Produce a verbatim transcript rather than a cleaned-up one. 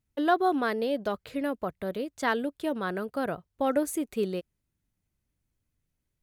ପଲ୍ଲଭମାନେ ଦକ୍ଷିଣ ପଟରେ ଚାଲୁକ୍ୟମାନଙ୍କର ପଡ଼ୋଶୀ ଥିଲେ ।